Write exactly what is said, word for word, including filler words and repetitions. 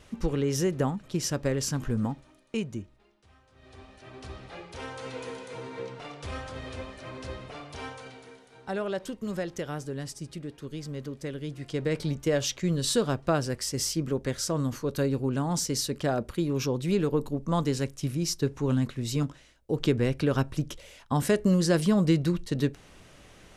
pour les aidants qui s'appellent simplement aider. Alors la toute nouvelle terrasse de l'Institut de tourisme et d'hôtellerie du Québec, l'I T H Q, ne sera pas accessible aux personnes en fauteuil roulant. C'est ce qu'a appris aujourd'hui le regroupement des activistes pour l'inclusion au Québec, leur applique. En fait, nous avions des doutes depuis